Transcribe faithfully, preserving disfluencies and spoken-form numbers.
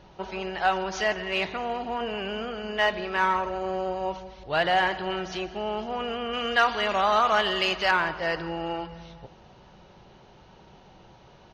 أو سرحوهن بمعروف ولا تمسكوهن ضرارا لتعتدوا